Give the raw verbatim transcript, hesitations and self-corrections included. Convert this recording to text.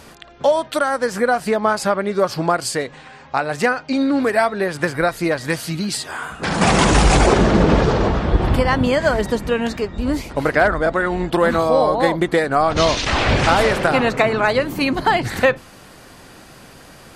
Otra desgracia más ha venido a sumarse a las ya innumerables desgracias de Cirisa. Que da miedo estos truenos que... Hombre, claro, no voy a poner un trueno Ojo. que invite... No, no. Ahí está. Que nos cae el rayo encima. Este...